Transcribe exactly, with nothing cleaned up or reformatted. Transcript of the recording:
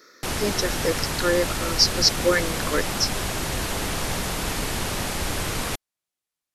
Painter Victoria Cross was born in Gort.